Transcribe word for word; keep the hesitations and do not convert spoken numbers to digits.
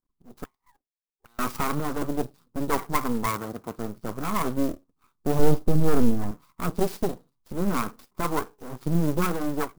Sarma yazabilir. Ben de okumadım bu arada Harry Potter'ın kitabını ama bir, bir hevesleniyorum yani. Ha keşke. Değil mi ya? Kitabı, filmi izlemeden önce